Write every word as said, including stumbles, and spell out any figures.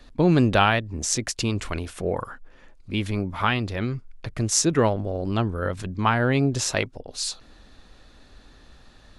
Bohemund died in sixteen twenty-four, leaving behind him a considerable number of admiring disciples.